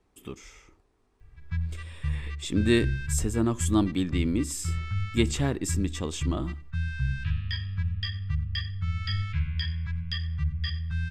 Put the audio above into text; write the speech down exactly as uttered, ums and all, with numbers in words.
Şimdi Sezen Aksu'dan bildiğimiz Geçer isimli çalışma